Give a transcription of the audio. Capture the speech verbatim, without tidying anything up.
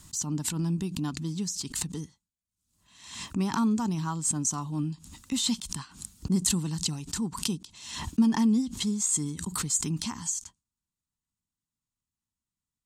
som från en byggnad vi just gick förbi. Med andan i halsen sa hon: ursäkta, ni tror väl att jag är tokig, men är ni P C och Kristin Cast?